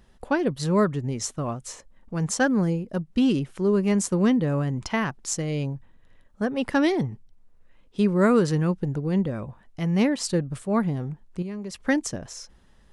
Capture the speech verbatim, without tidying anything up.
quite absorbed in these thoughts, when suddenly a bee flew against the window and tapped, saying, "Let me come in." He rose and opened the window, and there stood before him the youngest princess.